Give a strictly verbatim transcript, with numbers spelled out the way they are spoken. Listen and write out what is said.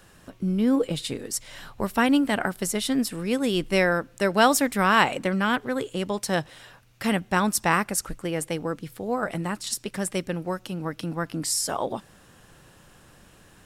new issues. We're finding that our physicians really, their their wells are dry. They're not really able to kind of bounce back as quickly as they were before. And that's just because they've been working, working, working so